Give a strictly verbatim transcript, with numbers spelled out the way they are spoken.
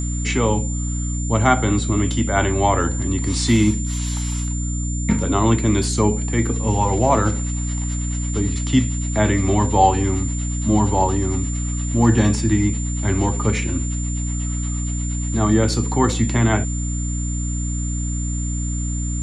Show what happens when we keep adding water, and you can see that not only can this soap take a lot of water, but you keep adding more volume, more volume, more density, and more cushion. Now, yes, of course you can add